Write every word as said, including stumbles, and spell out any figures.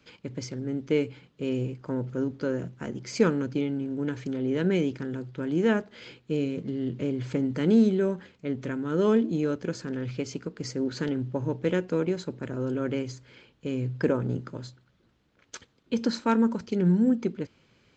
especialmente eh, como producto de adicción, no tienen ninguna finalidad médica en la actualidad, eh, el, el fentanilo, el tramadol y otros analgésicos que se usan en posoperatorios o para dolores eh, crónicos. Estos fármacos tienen múltiples